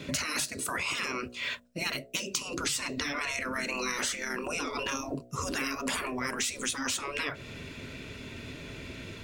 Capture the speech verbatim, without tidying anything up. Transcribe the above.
fantastic for him. They had an eighteen percent Dominator rating last year, and we all know who the Alabama wide receivers are, so I'm not